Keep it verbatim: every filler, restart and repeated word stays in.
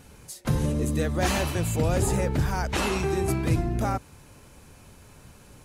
Is there a heaven for us hip hop heathens? Big pop